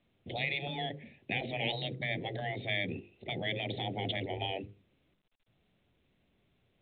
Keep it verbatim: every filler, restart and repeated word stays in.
play anymore, that's when I looked at my girl and said, stop writing up the song, I'll change my mind.